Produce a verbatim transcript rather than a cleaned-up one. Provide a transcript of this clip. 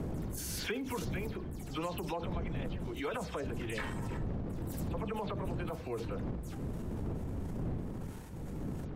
cem por cento do nosso bloco é magnético. E olha as faixas aqui, gente. Só pra demonstrar pra vocês a força.